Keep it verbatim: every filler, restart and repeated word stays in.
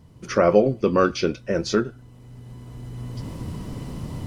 "Travel," the merchant answered.